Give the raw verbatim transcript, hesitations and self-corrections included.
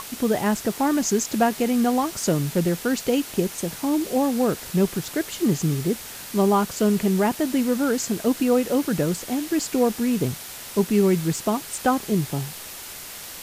People to ask a pharmacist about getting naloxone for their first aid kits at home or work. No prescription is needed. Naloxone can rapidly reverse an opioid overdose and restore breathing. opioid response dot info